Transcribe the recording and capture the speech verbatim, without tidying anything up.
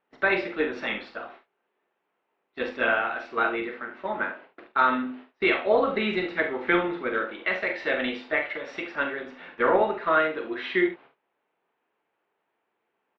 It's basically the same stuff, just a, a slightly different format. Um, so yeah, all of these integral films, whether it be S X seventy, Spectra, six hundreds, they're all the kind that will shoot